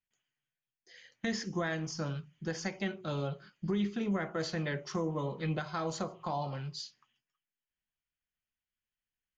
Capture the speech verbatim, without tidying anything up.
His grandson, the second Earl, briefly represented Truro in the House of Commons.